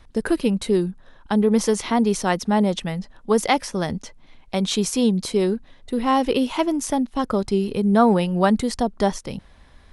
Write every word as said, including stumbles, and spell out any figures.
The cooking, too, under Missus Handyside's management, was excellent, and she seemed, too, to have a heaven-sent faculty in knowing when to stop dusting.